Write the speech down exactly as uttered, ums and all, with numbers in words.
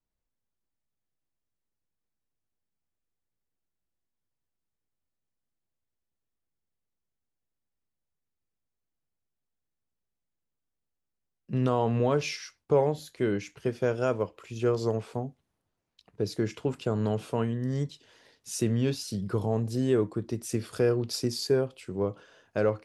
Non, moi je pense que je préférerais avoir plusieurs enfants parce que je trouve qu'un enfant unique, c'est mieux s'il grandit aux côtés de ses frères ou de ses sœurs, tu vois. Alors